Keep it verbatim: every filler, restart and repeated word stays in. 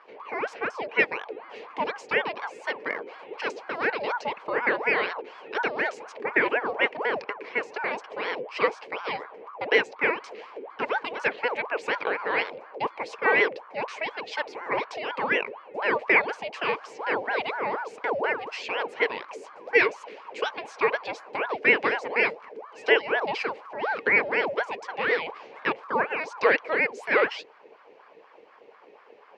Here's how you cover it. Getting started is simple. Just fill out a YouTube form online, and the licensed provider will recommend a customized plan just for you. The best part? Everything is one hundred percent online. If prescribed, your treatment ships right to your door. No pharmacy trips, no waiting rooms, and no insurance headaches. Plus, treatment start at just thirty-five dollars a month. Start your initial free online visit today at foreigners dot com slash